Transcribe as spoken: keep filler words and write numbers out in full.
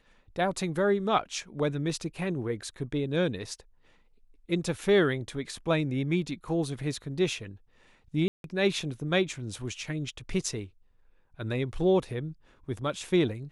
doubting very much whether Mister Kenwigs could be in earnest, interfering to explain the immediate cause of his condition, the indignation of the matrons was changed to pity, and they implored him, with much feeling,